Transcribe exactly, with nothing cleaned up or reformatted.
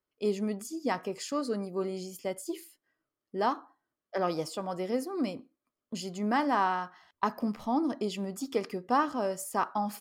Et je me dis, il y a quelque chose au niveau législatif, là. Alors, il y a sûrement des raisons, mais j'ai du mal à, à comprendre. Et je me dis, quelque part, euh, ça enferme